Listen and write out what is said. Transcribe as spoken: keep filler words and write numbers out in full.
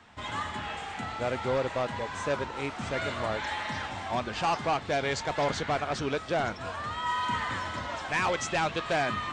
Got to go at about that seven eight second mark. On the shot clock, that is fourteen pa nakasulat dyan. Now it's down to ten.